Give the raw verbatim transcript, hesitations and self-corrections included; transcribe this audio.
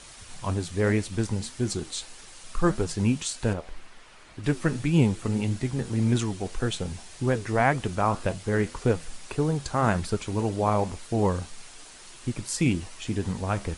on his various business visits, purpose in each step, a different being from the indignantly miserable person who had dragged about that very cliff, killing time such a little while before. He could see she didn't like it.